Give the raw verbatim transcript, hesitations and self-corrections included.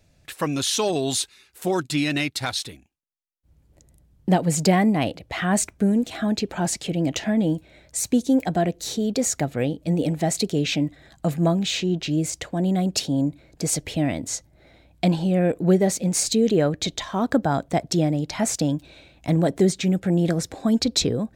from the soles for D N A testing. That was Dan Knight, past Boone County prosecuting attorney, speaking about a key discovery in the investigation of Meng Shiji's twenty nineteen disappearance. And here with us in studio to talk about that D N A testing and what those juniper needles pointed to